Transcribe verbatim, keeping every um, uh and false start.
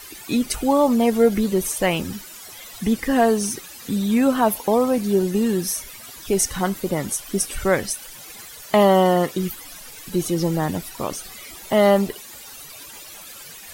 it will never be the same, because you have already lost his confidence, his trust, and if this is a man, of course, and